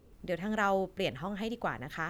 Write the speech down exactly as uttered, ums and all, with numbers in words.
เดี๋ยวทางเราเปลี่ยนห้องให้ดีกว่านะคะ